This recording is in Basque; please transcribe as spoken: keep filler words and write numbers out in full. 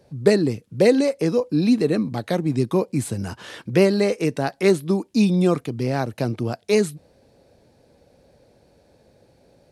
Bele, Bele edo lideren bakarbideko izena. Bele eta ez du inork behar kantua, ez